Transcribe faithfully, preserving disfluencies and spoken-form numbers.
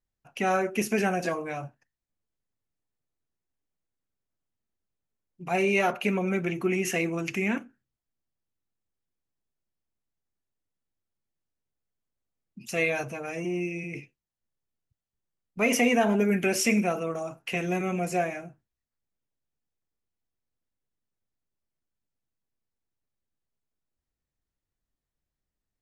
क्या किस पे जाना चाहोगे आप? भाई आपकी मम्मी बिल्कुल ही सही बोलती हैं। सही बात है भाई। भाई सही था, मतलब इंटरेस्टिंग था, थोड़ा खेलने में मजा आया।